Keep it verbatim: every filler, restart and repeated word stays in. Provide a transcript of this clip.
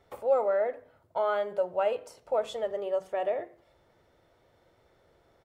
forward on the white portion of the needle threader,